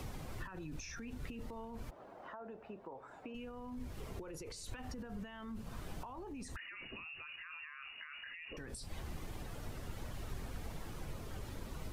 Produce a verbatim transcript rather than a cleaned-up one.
How do you treat people? How do people feel? What is expected of them? All of these